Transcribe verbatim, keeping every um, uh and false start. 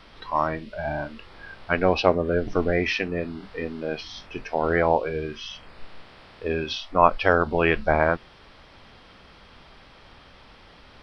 time, and I know some of the information in in this tutorial is is not terribly advanced.